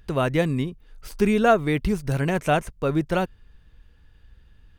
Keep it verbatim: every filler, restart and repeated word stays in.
वाद्यांनी स्त्रीला वेठीस धरण्याचाच पवित्रा